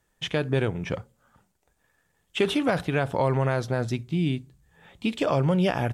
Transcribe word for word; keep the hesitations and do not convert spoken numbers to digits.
کرد بره اونجا. چرچیل وقتی رفت آلمان از نزدیک دید، دید که آلمان یه